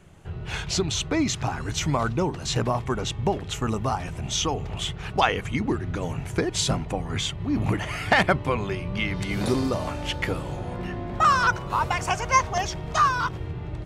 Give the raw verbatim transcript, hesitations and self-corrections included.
Some space pirates from Ardolis have offered us bolts for Leviathan's souls. Why, if you were to go and fetch some for us, we would happily give you the launch code. Mark! Armax has a death wish! Mark!